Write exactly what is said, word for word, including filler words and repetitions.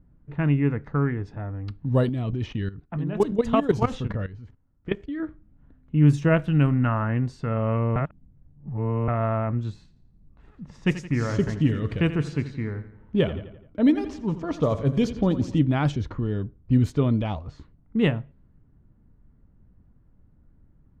kind of year that Curry is having right now this year. I mean, that's what, a what tough year is question. This for Curry? Is this fifth year? He was drafted in oh nine, so well, uh, I'm just sixth year, I sixth think. Sixth year, okay. Fifth or sixth year. Yeah. yeah. I mean, that's well, first off, at this point in Steve Nash's career, he was still in Dallas. Yeah.